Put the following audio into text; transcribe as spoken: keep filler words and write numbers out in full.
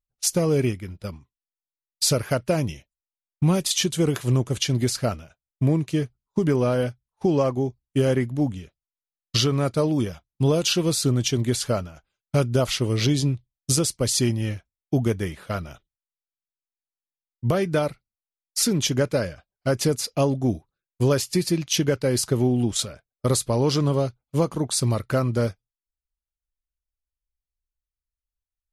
стала регентом. Сархатани — мать четверых внуков Чингисхана — Мунки, Хубилая, Хулагу и Арикбуги. Жена Талуя, младшего сына Чингисхана, отдавшего жизнь за спасение Угадей-хана. Байдар — сын Чагатая, отец Алгу, властитель Чагатайского улуса, расположенного вокруг Самарканда